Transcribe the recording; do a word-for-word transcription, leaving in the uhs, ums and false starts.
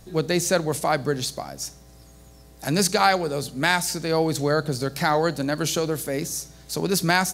what they said were five British spies. And this guy with those masks that they always wear because they're cowards and never show their face. So with this mask